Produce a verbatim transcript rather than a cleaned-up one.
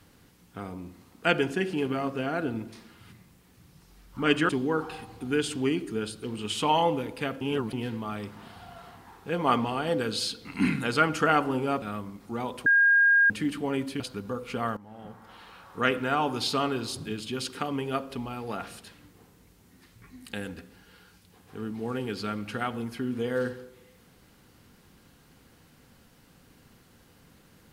Um, I've been thinking about that, and my journey to work this week, this, there was a song that kept me in my in my mind as as I'm traveling up um, Route two twenty-two, the Berkshire Mall. Right now, the sun is is just coming up to my left, and every morning as I'm traveling through there,